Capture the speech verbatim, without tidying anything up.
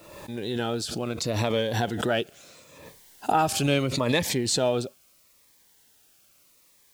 You know, I just wanted to have a have a great afternoon with my nephew, so I was